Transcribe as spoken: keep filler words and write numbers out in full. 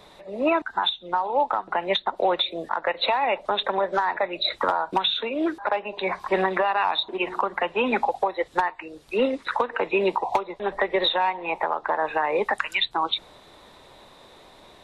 Мне к нашим налогам, конечно, очень огорчает, потому что мы знаем количество машин, правительственный гараж, и сколько денег уходит на бензин, сколько денег уходит на содержание этого гаража. И это, конечно, очень